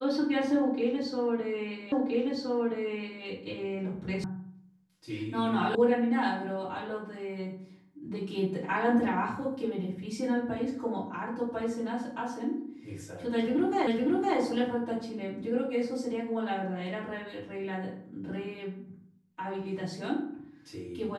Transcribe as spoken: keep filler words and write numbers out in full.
todo eso que hace Bukele sobre, Bukele sobre eh, los precios. No, no Sí, hablo de ni nada, pero hablo de, de que t- hagan trabajos que beneficien al país como hartos países nas- hacen. Chuta, exacto. yo creo que, yo creo que a eso le falta a Chile. Yo creo que eso sería como la verdadera re- regla- rehabilitación. Que